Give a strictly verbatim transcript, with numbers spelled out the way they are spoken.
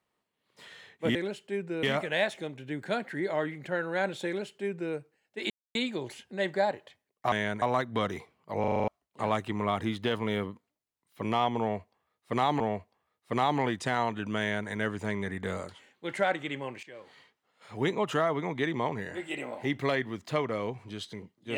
But yeah. let's do the. Yeah. You can ask them to do country, or you can turn around and say, "Let's do the the Eagles," and they've got it. Man, I like Buddy. I like him a lot. He's definitely a phenomenal, phenomenal, phenomenally talented man in everything that he does. We'll try to get him on the show. We ain't gonna try. We're gonna get him on here. We'll get him on. He played with Toto just in, just